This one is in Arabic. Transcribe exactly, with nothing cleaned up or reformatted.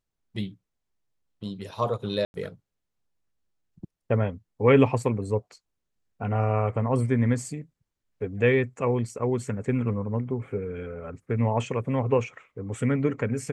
بي بي بيحرك اللعب يعني. تمام، هو ايه اللي حصل بالظبط؟ انا كان قصدي ان ميسي في بدايه اول اول سنتين لرونالدو في ألفين وعشرة ألفين وحداشر، الموسمين دول كان لسه